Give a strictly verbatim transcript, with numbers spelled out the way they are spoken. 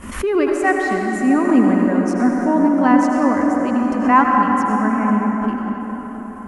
Few exceptions, the only windows are folding glass doors leading to balconies overhanging the peak.